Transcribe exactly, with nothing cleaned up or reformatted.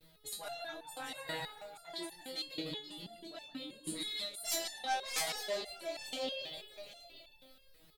what outside that I just think it would be